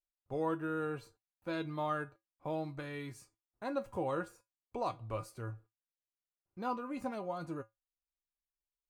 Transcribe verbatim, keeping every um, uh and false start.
Borders, FedMart, Homebase, and of course, Blockbuster. Now the reason I wanted to